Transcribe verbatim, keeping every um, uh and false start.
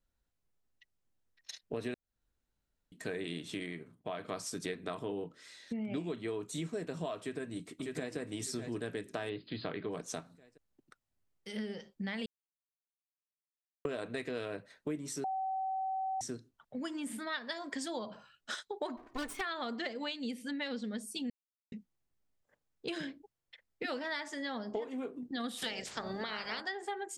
我觉得你可以去花一花时间，然后如果对，有机会的话，我觉得你应该在尼斯湖那边待最少一个晚上。呃，哪里？不然那个威尼斯是威尼斯吗？但可是我我我恰好对威尼斯没有什么兴趣，因为因为我看它是那种它哦，因为那种水城嘛，然后但是他们其